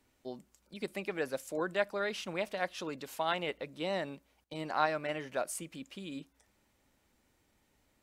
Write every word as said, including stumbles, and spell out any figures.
well, you could think of it as a forward declaration. We have to actually define it again in I O manager dot C P P.